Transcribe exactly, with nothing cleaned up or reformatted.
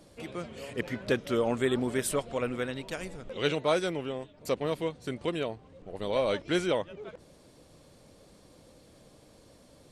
Et puis peut-être enlever les mauvais sorts pour la nouvelle année qui arrive. Région parisienne, on vient. C'est la première fois, c'est une première. On reviendra avec plaisir.